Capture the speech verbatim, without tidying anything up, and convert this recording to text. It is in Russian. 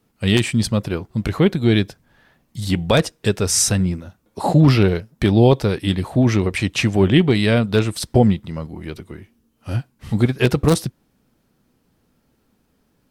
А я еще не смотрел. Он приходит и говорит, ебать, это ссанина. Хуже пилота или хуже вообще чего-либо я даже вспомнить не могу. Я такой, а? Он говорит, это просто